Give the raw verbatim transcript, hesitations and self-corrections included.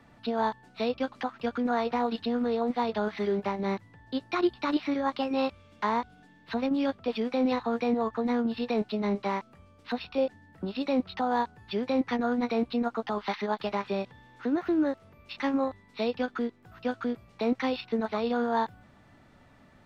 ちは、正極と負極の間をリチウムイオンが移動するんだな。行ったり来たりするわけね。ああ。それによって充電や放電を行う二次電池なんだ。そして、二次電池とは、充電可能な電池のことを指すわけだぜ。ふむふむ。しかも、正極、負極、電解質の材料は、